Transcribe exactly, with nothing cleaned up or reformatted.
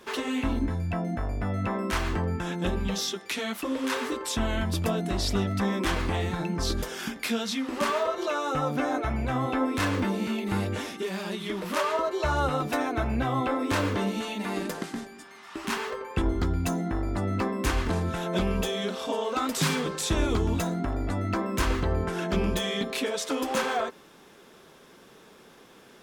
game. And you're so careful with the terms, but they slipped in your hands. Cause you wrote love and I know you mean it. Yeah, you wrote love and I know you mean it. And do you hold on to it too? And do you care still where I